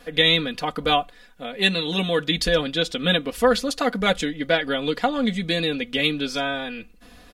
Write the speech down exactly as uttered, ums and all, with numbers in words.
game and talk about uh, it in a little more detail in just a minute. But first, let's talk about your, your background. Luke, how long have you been in the game design